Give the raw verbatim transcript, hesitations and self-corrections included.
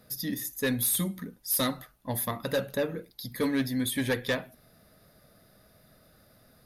système souple, simple, enfin adaptable, qui, comme le dit Monsieur Jacquat,